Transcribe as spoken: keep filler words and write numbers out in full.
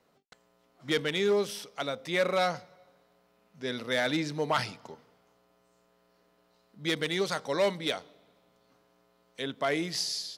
Bienvenidos a la tierra del realismo mágico. Bienvenidos a Colombia, el país